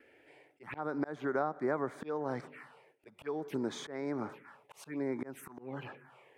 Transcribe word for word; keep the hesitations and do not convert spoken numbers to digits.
You haven't measured up? You ever feel like the guilt and the shame of sinning against the Lord?